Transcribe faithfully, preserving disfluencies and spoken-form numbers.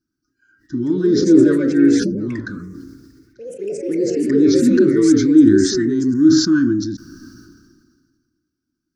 To all these new villagers, welcome. When you think of village leaders, the name Ruth Simons is